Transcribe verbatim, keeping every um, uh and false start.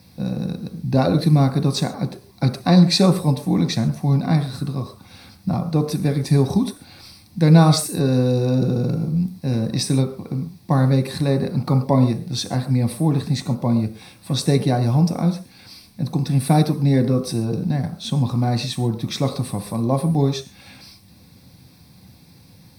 uh, duidelijk te maken dat zij uit, uiteindelijk zelf verantwoordelijk zijn voor hun eigen gedrag. Nou, dat werkt heel goed. Daarnaast uh, uh, is er een paar weken geleden een campagne, dat is eigenlijk meer een voorlichtingscampagne, van steek jij je hand uit. En het komt er in feite op neer dat uh, nou ja, sommige meisjes worden natuurlijk slachtoffer van loverboys.